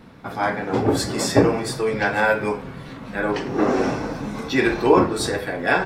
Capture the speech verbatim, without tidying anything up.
A vaga na U F S C, se não estou enganado, era o diretor do C F H?